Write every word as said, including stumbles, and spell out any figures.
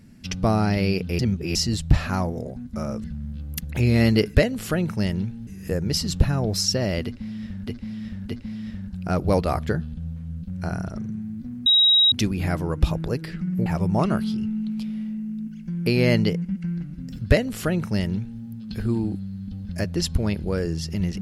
by a Missus Powell. Uh, and Ben Franklin, uh, Missus Powell said, uh, well, doctor, um, do we have a republic or have a monarchy? And Ben Franklin, who at this point was in his